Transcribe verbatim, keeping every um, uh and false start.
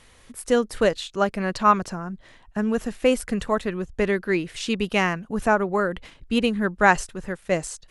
It still twitched like an automaton, and with a face contorted with bitter grief, she began, without a word, beating her breast with her fist.